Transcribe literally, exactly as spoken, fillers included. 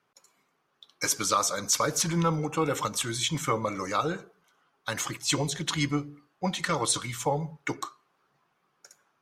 Es besaß einen Zweizylindermotor der französischen Firma Loyal, ein Friktionsgetriebe und die Karosserieform Duc.